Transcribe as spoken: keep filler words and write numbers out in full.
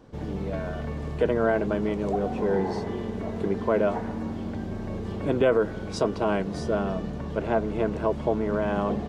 The, uh, getting around in my manual wheelchair is, can be quite a endeavor sometimes, um, but having him to help pull me around